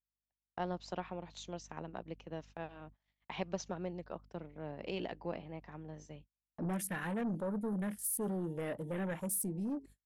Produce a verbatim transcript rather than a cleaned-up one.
انا بصراحة ما رحتش مرسى علم قبل كده، فاحب اسمع منك اكتر. آه، ايه الاجواء هناك عاملة ازاي؟ مرسى علم برضو نفس ال- اللي انا بحس بيه.